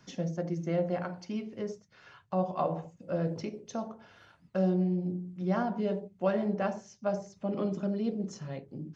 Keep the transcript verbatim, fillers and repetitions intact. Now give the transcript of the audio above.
Schwester, die sehr, sehr aktiv ist, auch auf äh, TikTok. Ähm, ja, wir wollen das, was von unserem Leben zeigen.